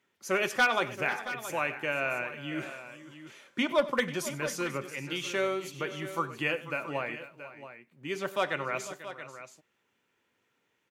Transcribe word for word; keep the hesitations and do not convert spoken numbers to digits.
So it's kind of like so that. It's, it's like, like uh, like, you, uh, you. People are pretty people dismissive are pretty of indie shows, but you forget that like, that, like these are fucking wrestlers.